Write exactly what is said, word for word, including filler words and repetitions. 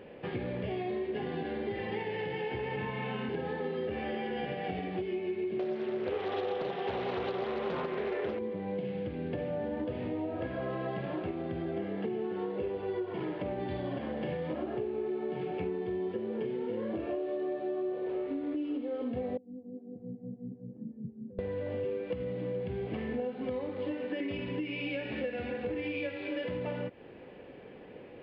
Las noches de mis días serán frías.